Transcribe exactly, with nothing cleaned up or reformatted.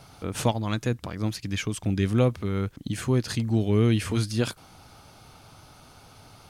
euh, fort dans la tête, par exemple, c'est des choses qu'on développe. Euh, il faut être rigoureux, il faut se dire